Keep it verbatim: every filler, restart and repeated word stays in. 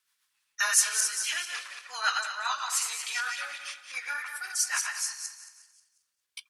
As he was attempting to pull out the raw Rossian character, he heard footsteps.